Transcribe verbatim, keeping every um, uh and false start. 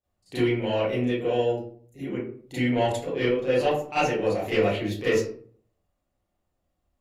doing more in the goal. He would do more to put the other players off. As it was, I feel like he was busy.